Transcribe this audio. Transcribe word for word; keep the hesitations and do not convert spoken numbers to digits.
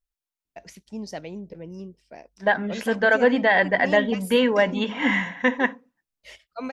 ستين وسبعين وثمانين ف لا مش خمسة وخمسين للدرجة دي، ده ده, ده مترين بس. غديوة دي. هم